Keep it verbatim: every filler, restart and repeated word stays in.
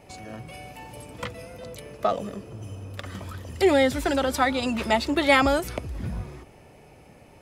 Follow him. Anyways, we're finna go to Target and get matching pajamas.